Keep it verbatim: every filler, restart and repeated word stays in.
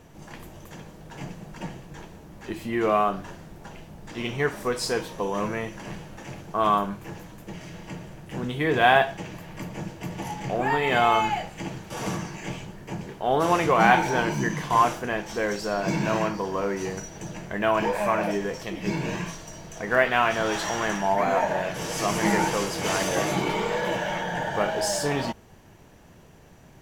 If you, um, you can hear footsteps below me. Um, when you hear that, only, um, you only want to go after them if you're confident there's, uh, no one below you, or no one in front of you that can hit you. Like right now I know there's only a mall out there, so I'm gonna go kill this grinder. But as soon as you